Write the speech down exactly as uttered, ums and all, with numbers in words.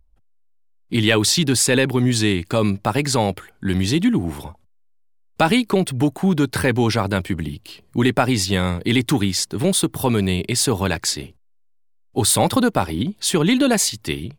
Il y a aussi de célèbres musées, comme par exemple le musée du Louvre. Paris compte beaucoup de très beaux jardins publics, où les Parisiens et les touristes vont se promener et se relaxer. Au centre de Paris, sur l'île de la Cité,